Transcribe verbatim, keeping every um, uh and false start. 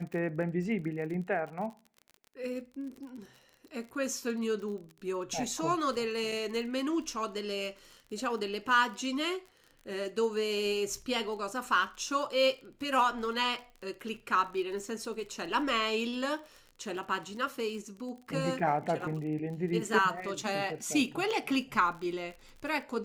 ben visibili all'interno? Eh, è questo il mio dubbio. Ci ecco. sono delle, nel menu c'ho delle, diciamo, delle pagine eh, dove spiego cosa faccio, e però non è eh, cliccabile, nel senso che c'è la mail, c'è la pagina Facebook indicata, c'è quindi la... l'indirizzo esatto, mail, c'è... sì, quella è cliccabile, però ecco